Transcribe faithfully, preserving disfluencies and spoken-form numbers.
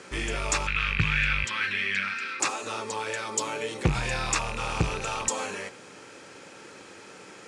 Я, она моя мания, она моя маленькая, она, она маленькая.